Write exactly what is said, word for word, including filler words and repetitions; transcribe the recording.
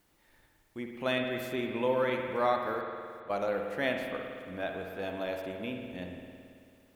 We plan to receive Lori Brocker by letter of transfer. We met with them last evening, and